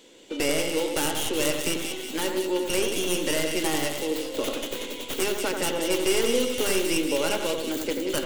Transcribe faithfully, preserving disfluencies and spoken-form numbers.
B ou baixo F na Google Play e em breve na Apple Store. Eu sou a Carla Rebelo, estou indo embora, volto na segunda.